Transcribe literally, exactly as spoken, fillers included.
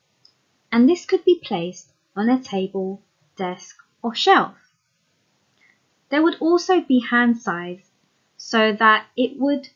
and this could be placed on a table, desk or shelf. There would also be hand size so that it would